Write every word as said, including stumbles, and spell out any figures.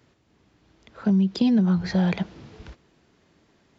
хомяки на вокзале